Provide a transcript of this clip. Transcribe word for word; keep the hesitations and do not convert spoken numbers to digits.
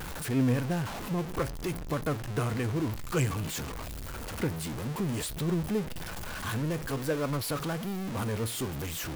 Film हेर्दा म प्रत्येक पटक डरले हुरुक्कै हुन्छु र जीवनको यस्तो रूपले हामीलाई कब्जा गर्न सक्ला कि भनेर सोच्दैछु।